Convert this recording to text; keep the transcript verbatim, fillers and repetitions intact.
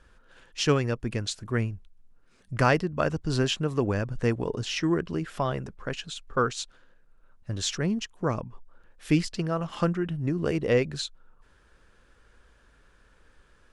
showing up against the green. Guided by the position of the web, they will assuredly find the precious purse, and a strange grub, feasting on a hundred new-laid eggs,